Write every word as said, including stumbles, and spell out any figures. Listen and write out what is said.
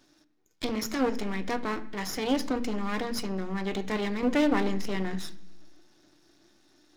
En esta última etapa, las series continuaron siendo mayoritariamente valencianas.